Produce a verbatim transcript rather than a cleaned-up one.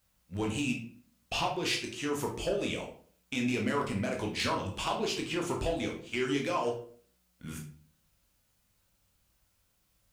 when he published the cure for polio in the American Medical Journal, published the cure for polio. Here you go.